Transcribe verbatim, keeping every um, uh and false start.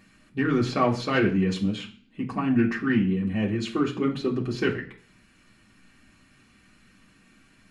Near the south side of the isthmus, he climbed a tree and had his first glimpse of the Pacific.